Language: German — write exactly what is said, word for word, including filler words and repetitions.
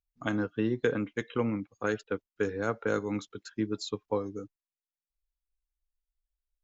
eine rege Entwicklung im Bereich der Beherbergungsbetriebe zur Folge.